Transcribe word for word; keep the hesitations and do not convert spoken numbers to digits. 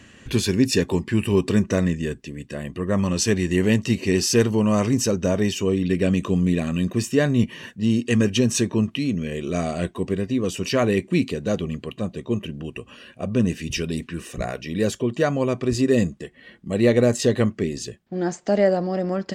Servizi ha compiuto trenta anni di attività, in programma una serie di eventi che servono a rinsaldare i suoi legami con Milano. In questi anni di emergenze continue, la cooperativa sociale è qui che ha dato un importante contributo a beneficio dei più fragili. Ascoltiamo la presidente, Maria Grazia Campese. Una storia d'amore molto